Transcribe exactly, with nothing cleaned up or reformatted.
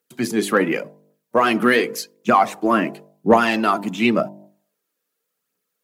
Business Radio. Brian Griggs, Josh Blank, Ryan Nakajima.